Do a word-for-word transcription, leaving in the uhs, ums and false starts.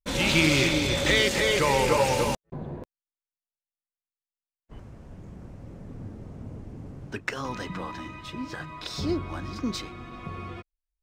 Here it goes. The girl they brought in, she's a cute one, isn't she?